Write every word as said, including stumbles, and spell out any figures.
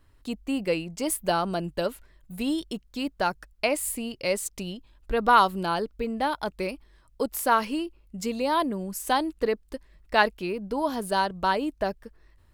ਕੀਤੀ ਗਈ ਜਿਸ ਦਾ ਮੰਤਵ ਵੀਹ ਇੱਕੀ ਤੱਕ ਐੱਸਸੀ ਐੱਸਟੀ ਪ੍ਰਭਾਵ ਨਾਲ ਪਿੰਡਾਂ ਅਤੇ ਉਤਸ਼ਾਹੀ ਜ਼ਿਲ੍ਹਿਆਂ ਨੂੰ ਸੰਨ ਤ੍ਰਿਪਤ ਕਰਕੇ ਦੋ ਹਜ਼ਾਰ ਬਾਈ ਤੱਕ